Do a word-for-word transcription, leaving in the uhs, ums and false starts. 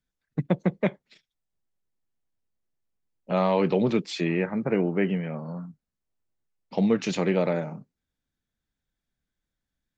아, 어, 너무 좋지. 한 달에 오백이면. 건물주 저리 가라야.